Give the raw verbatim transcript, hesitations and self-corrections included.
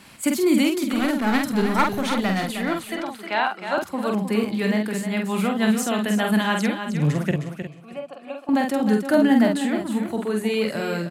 C'est une idée qui pourrait nous permettre de nous rapprocher de la nature. C'est en tout cas votre volonté. Lionel Cossignac, bonjour, bienvenue sur l'antenne d'Arzen Radio. Bonjour. Vous êtes le fondateur de Comme la Nature. Vous proposez euh,